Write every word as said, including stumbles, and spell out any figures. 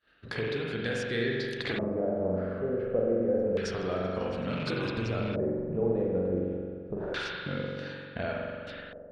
könnte für das Geld kann man sich einfach schön Spaghetti extra Sahne kaufen, ne? Das ist bizarr. No Name natürlich. Ja. Ja.